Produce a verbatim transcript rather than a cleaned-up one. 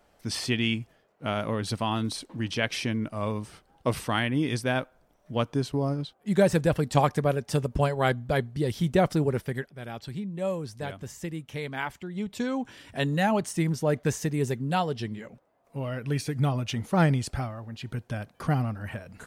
the city uh, or Zhavon's rejection of of Phryne? Is that what this was? You guys have definitely talked about it to the point where I, I yeah, he definitely would have figured that out. So he knows that yeah. the city came after you two, and now it seems like the city is acknowledging you. Or at least acknowledging Phryne's power when she put that crown on her head.